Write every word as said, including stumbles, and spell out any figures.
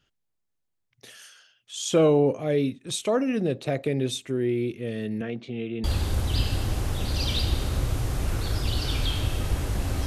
So I started in the tech industry in nineteen eighty-nine.